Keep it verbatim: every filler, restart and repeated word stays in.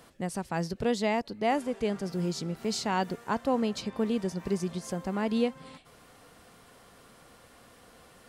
Nessa fase do projeto, dez detentas do regime fechado, atualmente recolhidas no presídio de Santa Maria,